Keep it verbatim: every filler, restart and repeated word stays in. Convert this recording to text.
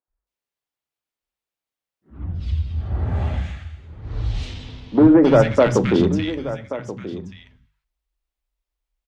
Losing our specialty. Losing our specialty.